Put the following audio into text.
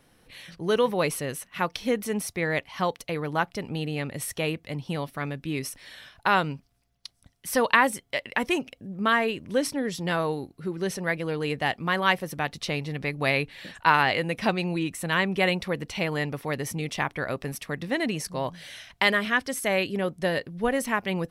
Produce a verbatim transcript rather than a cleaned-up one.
Little Voices, How Kids in Spirit Helped a Reluctant Medium Escape and Heal from Abuse. Um, so as I think my listeners know who listen regularly that my life is about to change in a big way uh, in the coming weeks, and I'm getting toward the tail end before this new chapter opens toward Divinity School. And I have to say, you know, the what is happening with